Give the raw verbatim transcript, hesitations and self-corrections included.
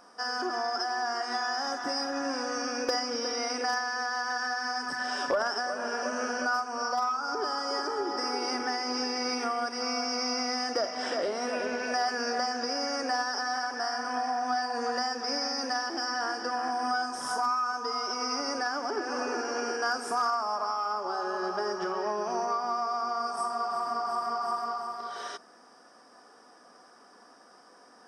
آيات بينات وأن الله يهدي من يريد إن الذين آمنوا والذين هادوا والصابئين والنصارى والمجوس